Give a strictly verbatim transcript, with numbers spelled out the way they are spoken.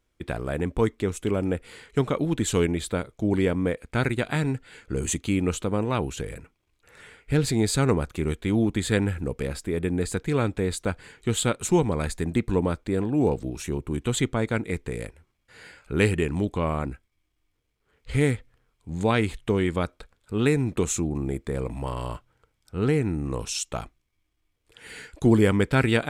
Tällainen poikkeustilanne, jonka uutisoinnista kuulijamme Tarja N. löysi kiinnostavan lauseen. Helsingin Sanomat kirjoitti uutisen nopeasti edenneestä tilanteesta, jossa suomalaisten diplomaattien luovuus joutui tosipaikan eteen. Lehden mukaan he vaihtoivat lentosuunnitelmaa lennosta. Kuulijamme Tarja